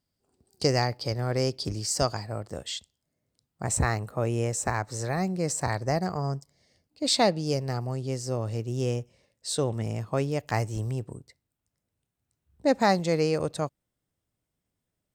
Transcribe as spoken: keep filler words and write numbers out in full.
که در کنار کلیسا قرار داشت و سنگ‌های سبز رنگ سردر آن که شبیه نمای ظاهری صومعه‌های قدیمی بود. به پنجره اتاق